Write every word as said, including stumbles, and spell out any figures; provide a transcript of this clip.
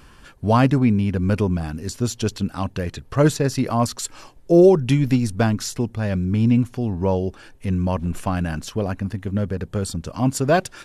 Why do we need a middleman? Is this just an outdated process, he asks, or do these banks still play a meaningful role in modern finance? Well, I can think of no better person to answer that